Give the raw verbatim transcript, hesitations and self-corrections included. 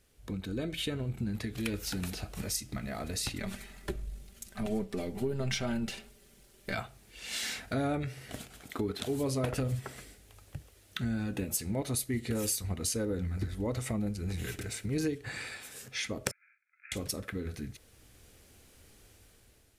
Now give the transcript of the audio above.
bunte Lämpchen unten integriert sind. Das sieht man ja alles hier. Rot, Blau, Grün anscheinend. Ja. Ähm, gut, Oberseite. Äh, Dancing Water Speakers. Nochmal dasselbe. Elemental Water Fountains. Music. Schwarz. Schwarz abgebildete